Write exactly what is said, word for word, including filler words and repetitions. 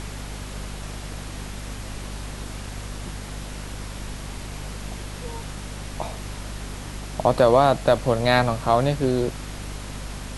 อ๋อแต่ว่าแต่ผลงานของเขานี่คือ